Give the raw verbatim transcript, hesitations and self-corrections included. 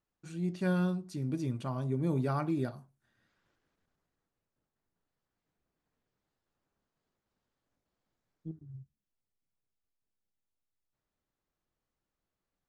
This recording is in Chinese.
就是一天紧不紧张，有没有压力呀？嗯